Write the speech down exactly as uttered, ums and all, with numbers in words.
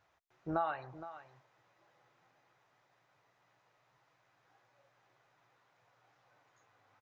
nine, nine,